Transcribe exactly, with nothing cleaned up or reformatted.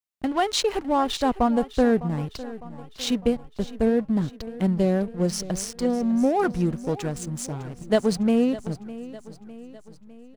And when she had washed up on the third night, she bit the third nut, and there was a still more beautiful dress inside that was made of